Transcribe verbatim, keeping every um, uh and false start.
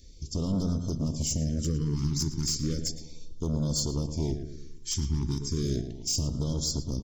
احترام دارم خدمت شما جناب و عرض تسلیت به مناسبت شهادت سردار سپاه